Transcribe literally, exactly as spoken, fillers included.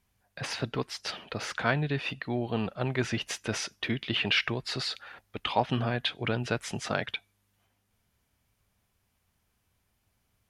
Es verdutzt, dass keine der Figuren angesichts des tödlichen Sturzes Betroffenheit oder Entsetzen zeigt.